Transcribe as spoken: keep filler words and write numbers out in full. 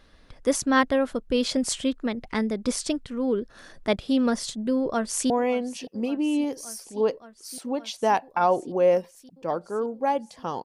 This matter of a patient's treatment and the distinct rule that he must do or see or Orange, see or see maybe or see swi- or see or switch see that or out see or with see or darker see or red see. tone.